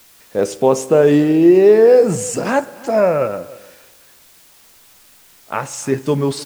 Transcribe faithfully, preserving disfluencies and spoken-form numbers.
Resposta exata! Acertou, meus